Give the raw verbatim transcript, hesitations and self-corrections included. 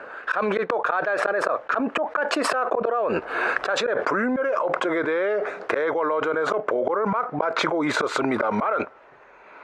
함길도 가달산에서 감쪽같이 쌓고 돌아온 자신의 불멸의 업적에 대해 대궐어전에서 보고를 막 마치고 있었습니다만은